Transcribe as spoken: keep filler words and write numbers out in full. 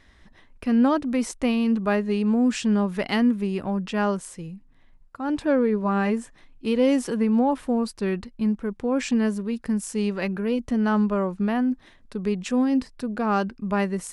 cannot be stained by the emotion of envy or jealousy. Contrariwise, it is the more fostered in proportion as we conceive a greater number of men to be joined to God by the